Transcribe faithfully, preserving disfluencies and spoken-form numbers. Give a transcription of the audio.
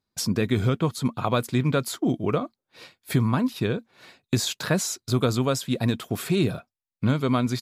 Der gehört doch zum Arbeitsleben dazu, oder? Für manche ist Stress sogar sowas wie eine Trophäe. Ne, wenn man sich